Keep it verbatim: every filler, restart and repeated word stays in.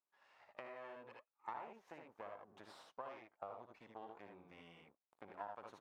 And I think that despite all the people in the in the offensive